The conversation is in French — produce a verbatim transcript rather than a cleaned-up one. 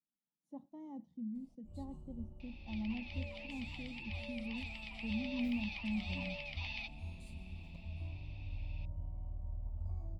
Certains attribuent cette caractéristique à la nature silencieuse et privée de l'illumination jaune.